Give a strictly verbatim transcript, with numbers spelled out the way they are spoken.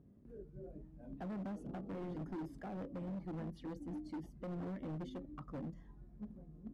Our bus operators include Scarlett Band, who run services to Spennymoor and Bishop Auckland.